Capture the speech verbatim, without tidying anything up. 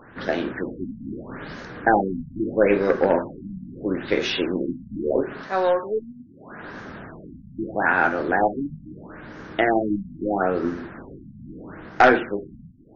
在一个um, flavor or food fishing. How old was he? About eleven. And um, I was